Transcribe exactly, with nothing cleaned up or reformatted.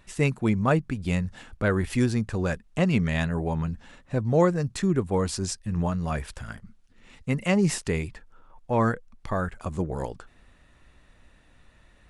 think we might begin by refusing to let any man or woman have more than two divorces in one lifetime, in any state or part of the world.